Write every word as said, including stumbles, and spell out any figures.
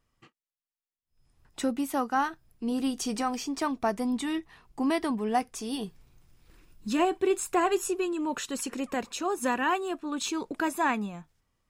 조비서가 미리 지정 신청받은 줄 꿈에도 몰랐지. Я и представить себе не мог, что секретарь Чо заранее получил указание.